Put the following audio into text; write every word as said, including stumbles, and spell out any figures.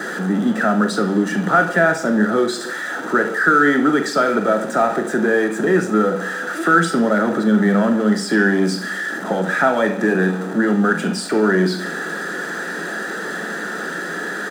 The E-Commerce Evolution Podcast. I'm your host, Brett Curry. Really excited about the topic today. Today is the first in what I hope is going to be an ongoing series called How I Did It, Real Merchant Stories.